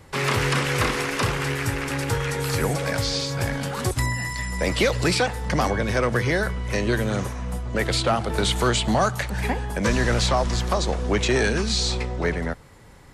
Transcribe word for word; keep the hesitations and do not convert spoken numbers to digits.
Fuel S there. Thank you. Lisa, come on, we're going to head over here, and you're going to make a stop at this first mark. Okay. And then you're going to solve this puzzle, which is waving there.